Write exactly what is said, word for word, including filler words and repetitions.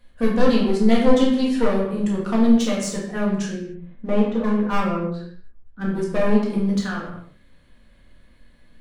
Her body was negligently thrown into a common chest of elm tree made to hold arrows, and was buried in the tower.